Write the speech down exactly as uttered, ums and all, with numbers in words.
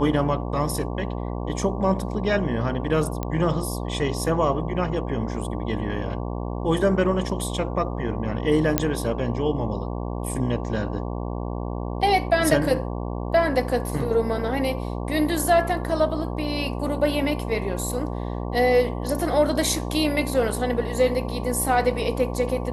oynamak, dans etmek e, çok mantıklı gelmiyor. Hani biraz günahız, şey sevabı günah yapıyormuşuz gibi geliyor yani. O yüzden ben ona çok sıcak bakmıyorum yani. Eğlence mesela bence olmamalı sünnetlerde. Evet ben de Sen kat ben de Hı, katılıyorum ona. Hani gündüz zaten kalabalık bir gruba yemek veriyorsun. Ee, zaten orada da şık giyinmek zorundasın. Hani böyle üzerinde giydiğin sade bir etek ceketle